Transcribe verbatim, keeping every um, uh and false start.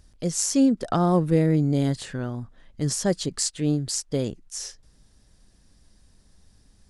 It seemed all very natural in such extreme states.